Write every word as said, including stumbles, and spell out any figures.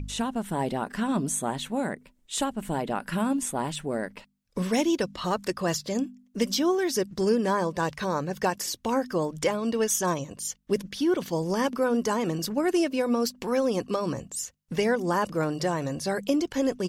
Shopify.com slash work. Shopify.com slash work. Ready to pop the question? The jewelers at Blue Nile dot com have got sparkle down to a science with beautiful lab-grown diamonds worthy of your most brilliant moments. Their lab-grown diamonds are independently